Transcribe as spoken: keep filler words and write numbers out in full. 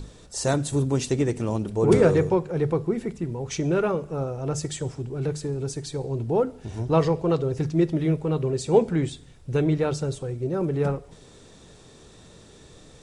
ساهمت في الفوتبول نشتكي ذاك الهاندبول. وي à l'époque à l'époque oui effectivement كشينا à la section football à la section handball l'argent qu'on a donné ثلاثمية مليون qu'on a donné c'est en plus d'un milliard cinq cents et un milliard